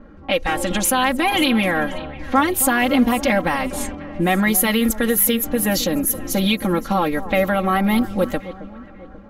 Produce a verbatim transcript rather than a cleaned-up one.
A passenger side vanity mirror, front side impact airbags, memory settings for the seat's positions so you can recall your favorite alignment with the